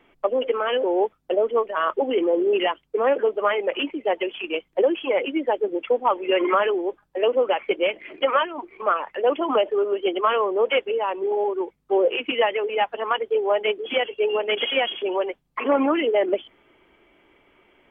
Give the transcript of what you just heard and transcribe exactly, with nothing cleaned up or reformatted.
အခုကျမတို့ကိုအလုပ်ထုတ်တာဥပဒေနဲ့ညီလားကျမတို့အလုပ်သမားတွေမှာ E C စာချုပ်ရှိတယ်အလုပ်ရှင်က E C စာချုပ်ကိုချိုးဖောက်ပြီးတော့ကျမတို့ကိုအလုပ်ထုတ်တာဖြစ်တယ်ကျမတို့မှာအလုပ်ထုတ်မယ်ဆိုလို့ရှိရင်ကျမတို့ notice ပေးတာမျိုးတို့ဟို E C စာချုပ်ကြီးကပထမတစ်ချိန်one day ဒုတိယတစ်ချိန်one day တတိယတစ်ချိန်one dayဒီလိုမျိုးတွေလည်းမရှိ